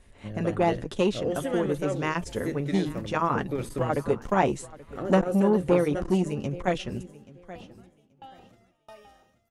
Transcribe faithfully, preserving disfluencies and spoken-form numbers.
and the gratification afforded his master when he, John, brought a good price, left no very pleasing impressions.